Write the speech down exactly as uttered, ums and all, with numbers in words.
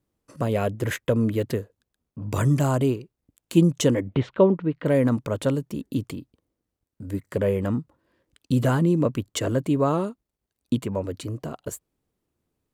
मया दृष्टं यत् भण्डारे किञ्चन डिस्कौण्ट् विक्रयणं प्रचलति इति। विक्रयणम् इदानीमपि चलति वा इति मम चिन्ता अस्ति।